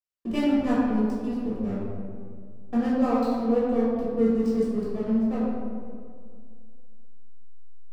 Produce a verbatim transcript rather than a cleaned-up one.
Again Catherine excused herself, and at last she went off to bid his sisters well and so.